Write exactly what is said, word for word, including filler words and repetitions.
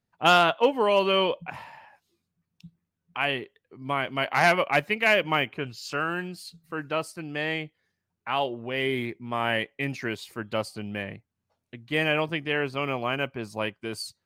Uh, overall, though, I my my I have I think I my concerns for Dustin May outweigh my interest for Dustin May. Again, I don't think the Arizona lineup is like this